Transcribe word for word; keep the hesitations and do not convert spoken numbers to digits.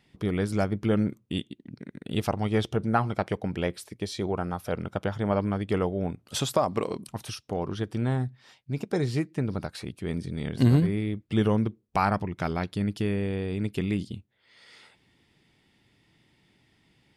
Λες, δηλαδή πλέον οι, οι εφαρμογές πρέπει να έχουν κάποιο complexity και σίγουρα να φέρουν κάποια χρήματα που να δικαιολογούν. Σωστά, bro. Αυτούς τους πόρους, γιατί είναι, είναι και περιζήτητοι εντωμεταξύ οι κιου engineers. Mm-hmm. Δηλαδή πληρώνονται πάρα πολύ καλά και είναι και, είναι και λίγοι.